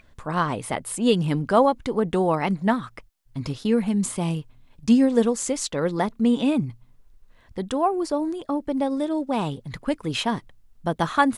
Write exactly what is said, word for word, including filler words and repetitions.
surprise at seeing him go up to a door and knock, and to hear him say, "Dear little sister, let me in." The door was only opened a little way and quickly shut, but the huntsman